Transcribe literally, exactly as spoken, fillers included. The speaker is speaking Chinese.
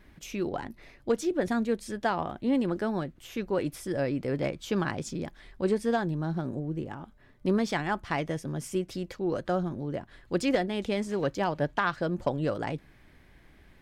去玩，我基本上就知道，因为你们跟我去过一次而已，对不对？去马来西亚，我就知道你们很无聊，你们想要排的什么 City Tour 都很无聊。我记得那天是我叫我的大亨朋友来